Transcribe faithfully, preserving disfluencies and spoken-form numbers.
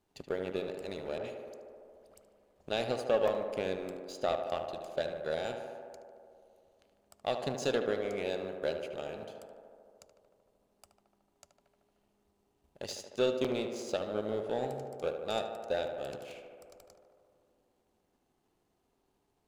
to bring it in anyway. Nihil Spellbomb can stop Haunted Fengraf. I'll consider bringing in Wrenchmind. I still do need some removal, but not that much.